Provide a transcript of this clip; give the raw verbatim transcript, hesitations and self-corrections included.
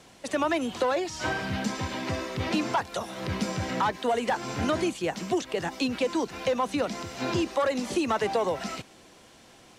Este momento es impacto, actualidad, noticia, búsqueda, inquietud, emoción y por encima de todo...